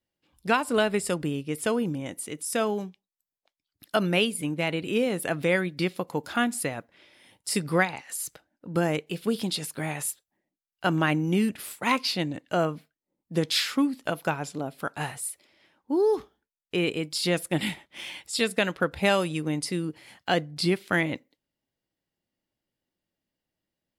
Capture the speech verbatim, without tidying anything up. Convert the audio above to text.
God's love is so big. It's so immense. It's so amazing that it is a very difficult concept to grasp. But if we can just grasp a minute fraction of the truth of God's love for us, whoo, it, it's just gonna, it's just gonna propel you into a different